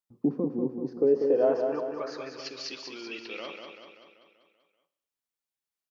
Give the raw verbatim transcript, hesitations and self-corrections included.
Por favor, esclarecerá as preocupações do seu círculo eleitoral?